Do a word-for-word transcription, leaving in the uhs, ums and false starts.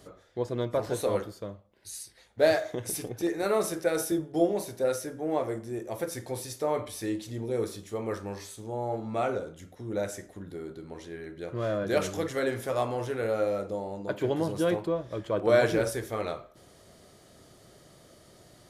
Bon, ça me donne pas très fort tout ça. Ben, c'était... Non, non, c'était assez bon, c'était assez bon avec des... En fait, c'est consistant et puis c'est équilibré aussi, tu vois, moi je mange souvent mal, du coup là c'est cool de, de manger bien. Ouais, ouais, d'ailleurs, je crois que je vais aller me faire à manger là, dans, dans Ah, tu remanges direct toi? Ah, tu arrêtes pas de Ouais, manger. J'ai assez faim là.